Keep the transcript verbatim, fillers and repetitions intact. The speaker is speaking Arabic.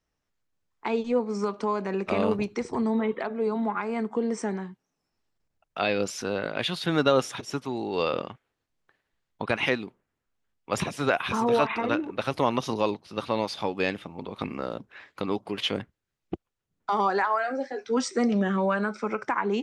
ايوه بالظبط، هو ده اللي كانوا اه. بيتفقوا ان هما يتقابلوا يوم معين كل سنة. ايوه بس آه، اشوف الفيلم ده بس حسيته آه، هو كان حلو. بس حسيت حسيت هو دخلت حلو. دخلت مع الناس الغلط، كنت داخل انا واصحابي يعني، فالموضوع كان آه، كان اوكل شويه. اه لا، هو انا ما دخلتوش سينما، هو انا اتفرجت عليه